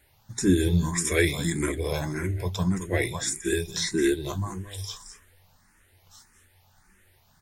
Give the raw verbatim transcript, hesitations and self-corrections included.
Dyn wrtha i na fydda angen bod yn y gwaith dydd Llun a Mawrth.